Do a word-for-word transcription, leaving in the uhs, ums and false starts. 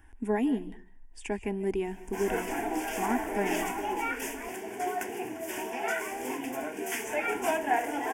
Vrain, struck in Lydia, the widow. Mark Vrain.